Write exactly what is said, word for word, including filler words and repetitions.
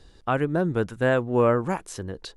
I remembered there were rats in it.